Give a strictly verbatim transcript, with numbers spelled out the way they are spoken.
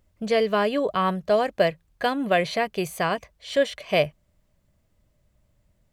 जलवायु आमतौर पर कम वर्षा के साथ शुष्क है।